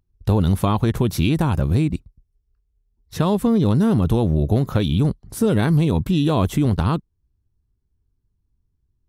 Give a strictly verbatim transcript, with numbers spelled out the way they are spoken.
都能发挥出极大的威力。乔峰有那么多武功可以用，自然没有必要去用打